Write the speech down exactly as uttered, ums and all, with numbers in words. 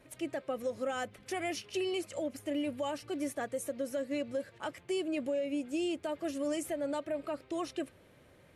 та Павлоград. Через щільність обстрілів важко дістатися до загиблих. Активні бойові дії також велися на напрямках Тошків,